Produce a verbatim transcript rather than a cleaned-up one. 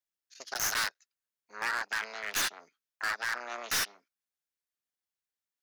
فساد. ما آدم نمیشیم. آدم نمیشیم.